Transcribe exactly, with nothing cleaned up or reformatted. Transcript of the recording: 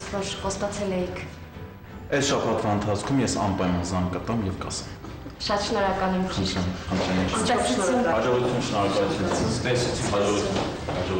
Որ խոստացել էիք։ Այս շաբաթվա ընթացքում ես անպայման զանգ կտամ եւ կասեմ։ Շատ շնորհակալ եմ։ Խնդրեմ, խնդրեմ։ Հաջողություն, շնորհակալություն։ Տեսեցի, հաջողություն։